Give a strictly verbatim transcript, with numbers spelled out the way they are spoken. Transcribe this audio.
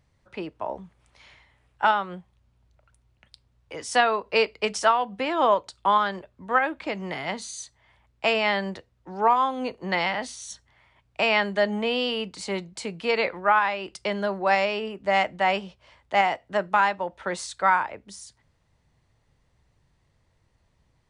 people. Um, so it it's all built on brokenness and wrongness and the need to, to get it right in the way that they that the Bible prescribes.